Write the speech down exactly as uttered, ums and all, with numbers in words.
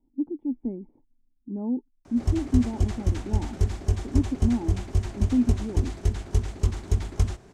Look at your face. No, you can't do that without a glass, but look at mine, and think of yours.